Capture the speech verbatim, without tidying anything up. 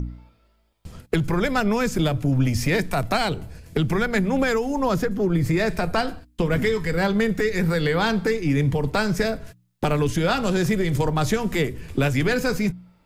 El problema no es la publicidad estatal. El problema es, número uno, hacer publicidad estatal sobre aquello que realmente es relevante y de importancia para los ciudadanos, es decir, de información que las diversas instituciones